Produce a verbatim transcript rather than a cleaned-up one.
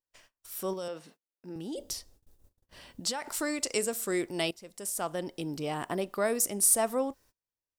full of meat? Jackfruit is a fruit native to southern India, and it grows in several